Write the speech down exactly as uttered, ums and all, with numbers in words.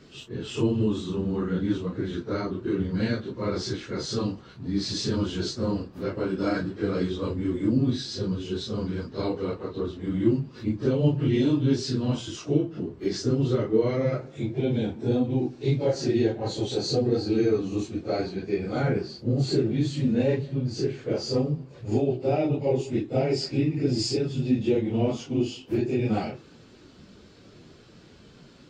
Somos um organismo acreditado pelo Inmetro para a certificação de sistemas de gestão da qualidade pela I S O nove mil e um e sistemas de gestão ambiental pela quatorze mil e um. Então, ampliando esse nosso escopo, estamos agora implementando, em parceria com a Associação Brasileira dos Hospitais Veterinários, um serviço inédito de certificação voltado para hospitais, clínicas e centros de diagnósticos veterinários.